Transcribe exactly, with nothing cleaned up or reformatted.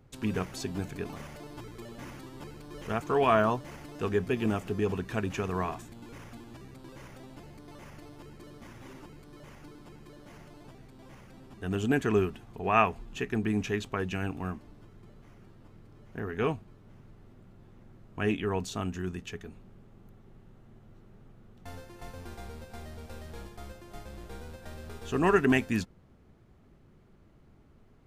speed up significantly. But after a while, they'll get big enough to be able to cut each other off. Then there's an interlude. Oh wow, chicken being chased by a giant worm. There we go. My eight-year-old son drew the chicken. So in order to make these